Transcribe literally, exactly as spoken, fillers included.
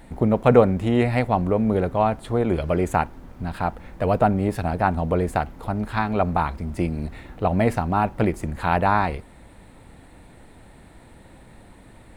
คุณนพดลที่ให้ความร่วมมือแล้วก็ช่วยเหลือบริษัทนะครับแต่ว่าตอนนี้สถานการณ์ของบริษัทค่อนข้างลำบากจริงๆเราไม่สามารถผลิตสินค้าได้